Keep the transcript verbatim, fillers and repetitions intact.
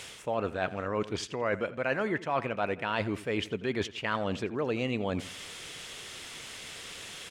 thought of that when I wrote the story, but but I know you're talking about a guy who faced the biggest challenge that really anyone